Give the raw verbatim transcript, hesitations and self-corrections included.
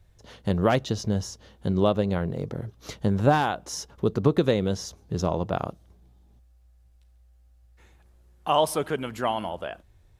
and righteousness and loving our neighbor. And that's what the book of Amos is all about. I also couldn't have drawn all that.